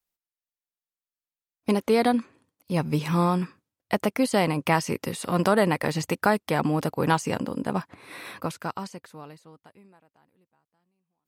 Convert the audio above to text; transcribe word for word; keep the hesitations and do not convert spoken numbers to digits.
Minä tiedän ja vihaan, että kyseinen käsitys on todennäköisesti kaikkea muuta kuin asiantunteva, koska aseksuaalisuutta ymmärretään ylipäätään.